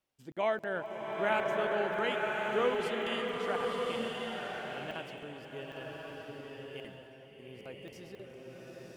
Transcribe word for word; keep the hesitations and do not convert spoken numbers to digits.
As the gardener grabs the gold rake, throws him in the trash can. And that's where he's getting in. And he's like, this is it.